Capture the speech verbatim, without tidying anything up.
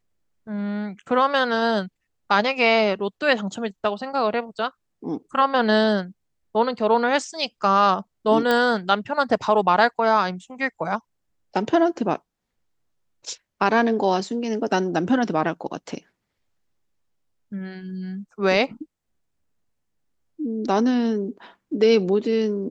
음, 그러면은, 만약에 로또에 당첨이 됐다고 생각을 해보자. 응, 그러면은, 너는 결혼을 했으니까, 응. 너는 남편한테 바로 말할 거야? 아니면 숨길 거야? 남편한테 말, 말하는 거와 숨기는 거, 난 남편한테 말할 것 같아. 음, 왜? 음, 나는 내 모든